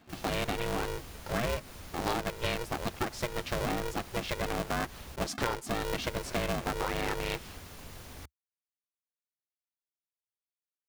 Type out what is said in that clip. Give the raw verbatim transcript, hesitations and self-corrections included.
playing anyone great. A lot of the games that looked like signature wins, like Michigan over Wisconsin, Michigan State over Miami.